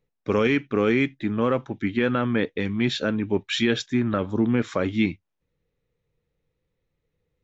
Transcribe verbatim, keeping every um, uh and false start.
πρωί-πρωί την ώρα που πηγαίναμε εμείς ανυποψίαστοι να βρούμε φαγί.